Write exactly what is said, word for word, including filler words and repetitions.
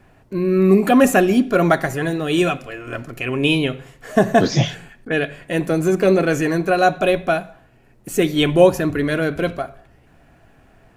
Nunca me salí, pero en vacaciones no iba, pues, o sea, porque era un niño. Pues sí. Pero, entonces, cuando recién entré a la prepa, seguí en box en primero de prepa.